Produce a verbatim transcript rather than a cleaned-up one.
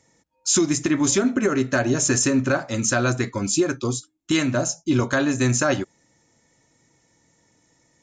Su distribución prioritaria se centra en salas de conciertos, tiendas y locales de ensayo.